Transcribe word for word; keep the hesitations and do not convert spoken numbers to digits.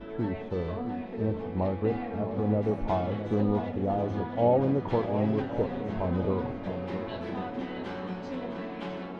True, sir, answered Margaret, after another pause, during which the eyes of all in the courtroom were fixed upon the girl.